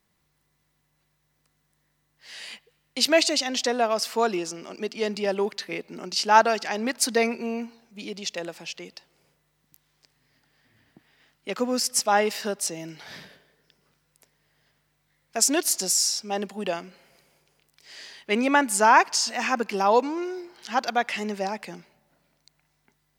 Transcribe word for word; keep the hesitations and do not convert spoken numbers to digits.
Ich möchte euch eine Stelle daraus vorlesen und mit ihr in Dialog treten. Und ich lade euch ein, mitzudenken, wie ihr die Stelle versteht. Jakobus zwei, vierzehn. Was nützt es, meine Brüder, wenn jemand sagt, er habe Glauben, hat aber keine Werke?